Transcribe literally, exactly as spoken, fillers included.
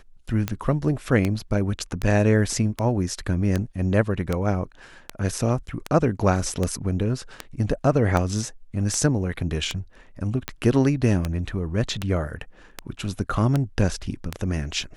Through the crumbling frames by which the bad air seemed always to come in and never to go out, I saw through other glassless windows into other houses in a similar condition, and looked giddily down into a wretched yard, which was the common dust-heap of the mansion.